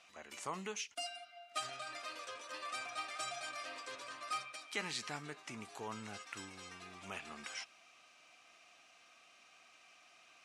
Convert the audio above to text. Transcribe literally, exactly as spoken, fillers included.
παρελθόντος και αναζητάμε την εικόνα του μέλλοντος.